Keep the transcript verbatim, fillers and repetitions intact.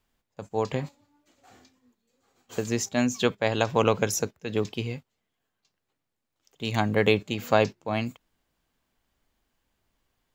support है, resistance जो पहला फॉलो कर सकते जो कि है three hundred eighty five point